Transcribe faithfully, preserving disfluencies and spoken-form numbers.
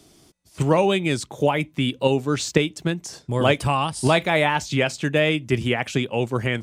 Throwing is quite the overstatement. More like, of a toss? Like I asked yesterday, did he actually overhand